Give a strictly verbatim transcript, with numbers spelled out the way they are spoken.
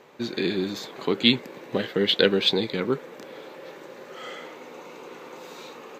This is Quickie, my first ever snake ever.